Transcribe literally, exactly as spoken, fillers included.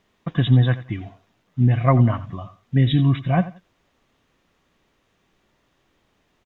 Quin esport és més actiu, més raonable, més il·lustrat?